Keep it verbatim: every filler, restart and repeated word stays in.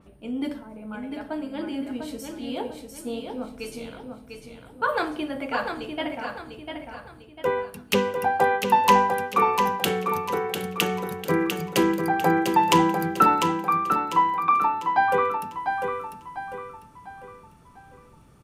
എന്ത് കാര്യമാണെങ്കിലും അപ്പം നിങ്ങൾ ദൈവത്തിൽ വിശ്വസിക്കുകയും സ്നേഹിക്കുകയും ഒക്കെ ചെയ്യണം ഒക്കെ ചെയ്യണം അപ്പം നമുക്ക് ഇന്നത്തെ നമുക്ക് കിടക്കാം നമുക്ക് കിടക്കാം നമുക്ക് കിടക്കാം.